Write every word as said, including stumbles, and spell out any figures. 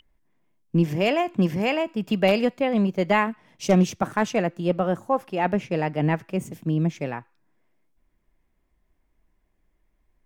נבהלת, נבהלת, היא תיבהל יותר אם היא תדע שהמשפחה שלה תהיה ברחוב, כי אבא שלה גנב כסף מאמא שלה.